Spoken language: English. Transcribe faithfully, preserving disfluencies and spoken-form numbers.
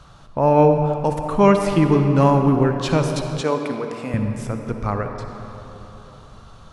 "Oh, of course he will know we were just joking with him," said the parrot.